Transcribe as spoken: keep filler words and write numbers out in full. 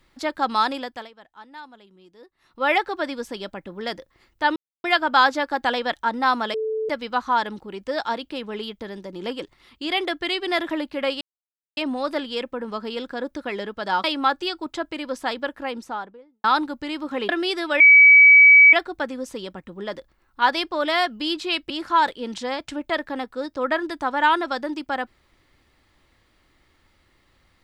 பாஜக மாநில தலைவர் அண்ணாமலை மீது வழக்கு பதிவு செய்யப்பட்டுள்ளது. தமிழக பாஜக தலைவர் அண்ணாமலை இந்த விவகாரம் குறித்து அறிக்கை வெளியிட்டிருந்த நிலையில் இரண்டு பிரிவினர்களுக்கிடையே மோதல் ஏற்படும் வகையில் கருத்துக்கள் இருப்பதாக மத்திய குற்றப்பிரிவு சைபர் கிரைம் சார்பில் நான்கு பிரிவுகளில் மீது வழக்கு பதிவு செய்யப்பட்டுள்ளது. அதேபோல பிஜேபி பீகார் என்ற ட்விட்டர் கணக்கு தொடர்ந்து தவறான வதந்தி பரப்ப